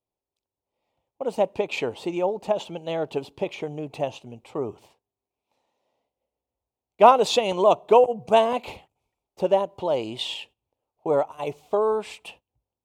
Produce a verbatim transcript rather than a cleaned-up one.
What does that picture? See, the Old Testament narratives picture New Testament truth. God is saying, look, go back to that place where I first